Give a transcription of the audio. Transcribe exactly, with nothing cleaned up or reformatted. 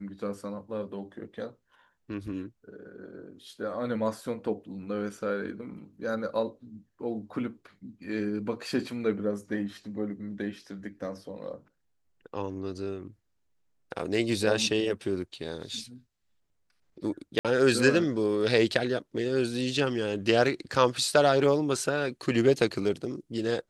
güzel sanatlarda okuyorken. Hı hı. Ee, işte animasyon topluluğunda vesaireydim. Yani al- o kulüp e, bakış açım da biraz değişti bölümümü değiştirdikten sonra. Anladım. Ya ne güzel On, şey yapıyorduk ya. Hı İşte. hı. Yani Değil mi? özledim, bu heykel yapmayı özleyeceğim yani. Diğer kampüsler ayrı olmasa kulübe takılırdım. Yine